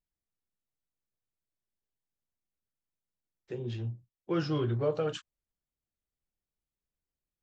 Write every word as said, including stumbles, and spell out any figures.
Entendi. Ô, Júlio, igual eu tava te